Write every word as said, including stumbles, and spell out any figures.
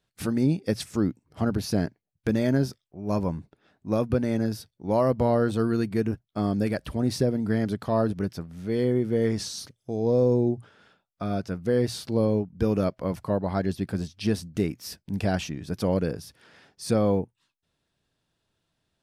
For me, it's fruit, one hundred percent. Bananas, love them. Love bananas. Lara bars are really good. Um, they got twenty-seven grams of carbs, but it's a very, very slow, uh, it's a very slow buildup of carbohydrates because it's just dates and cashews. That's all it is. So